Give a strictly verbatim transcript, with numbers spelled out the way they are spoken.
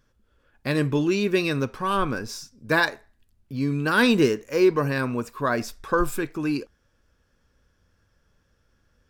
And in believing in the promise, that united Abraham with Christ perfectly.